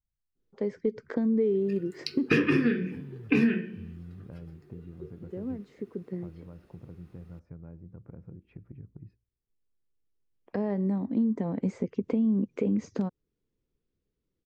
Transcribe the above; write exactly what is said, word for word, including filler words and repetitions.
Tá escrito candeeiros. Ah, entendi. Você gosta Deu uma de dificuldade. fazer mais compras internacionais, então, para esse tipo de coisa. Ah, não, então, esse aqui tem, tem história.